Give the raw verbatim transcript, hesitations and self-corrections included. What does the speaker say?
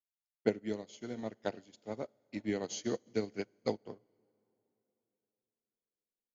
per violació de marca registrada i violació del dret d'autor.